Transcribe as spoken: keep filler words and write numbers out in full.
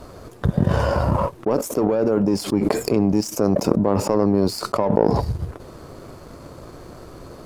What's the weather this week in distant Bartholomew's Cobble?